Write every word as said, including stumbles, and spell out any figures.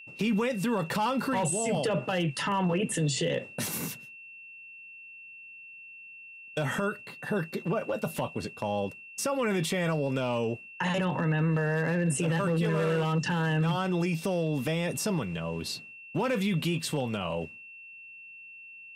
He went through a concrete all wall. All souped up by Tom Waits and shit. The Herc, Herc, what, what the fuck was it called? Someone in the channel will know. I don't remember. I haven't seen the that movie in a really long time. Non-lethal van. Someone knows. One of you geeks will know.